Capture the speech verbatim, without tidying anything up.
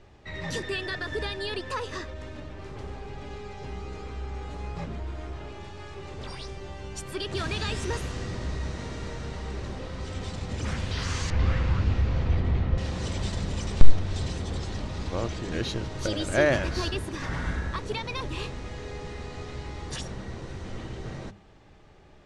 拠点が爆弾により大破。出撃お願いします。Well, munitions badass.